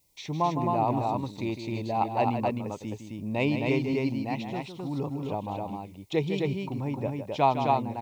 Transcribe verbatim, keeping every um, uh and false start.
ꯁꯨꯃꯥꯡ ꯂꯤꯂꯥ ꯑꯃꯁꯨꯡ ꯁ꯭ꯇꯦꯖ ꯂꯤꯂꯥ ꯑꯅꯤꯃꯛ ꯑꯁꯤ ꯅꯩ ꯗꯦꯜꯂꯤꯒꯤ ꯅꯦꯁꯅꯦꯜ ꯁ꯭ꯀꯨꯜ ꯑꯣꯐ ꯗ꯭ꯔꯥꯃꯥꯒꯤ ꯆꯍꯤꯒꯤ ꯀꯨꯝꯍꯩꯗ ꯆꯥꯡ ꯅꯥꯏꯅ